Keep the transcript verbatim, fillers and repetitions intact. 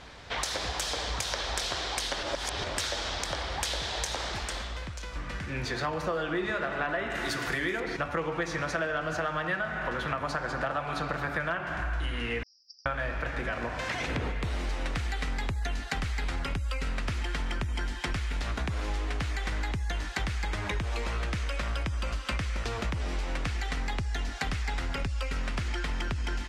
Si os ha gustado el vídeo, dadle a like y suscribiros. No os preocupéis si no sale de la noche a la mañana, porque es una cosa que se tarda mucho en perfeccionar y la es practicarlo.